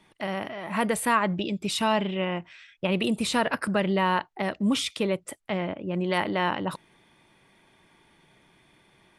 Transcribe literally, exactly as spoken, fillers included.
آه هذا ساعد بانتشار آه يعني بانتشار أكبر لمشكلة آه يعني ل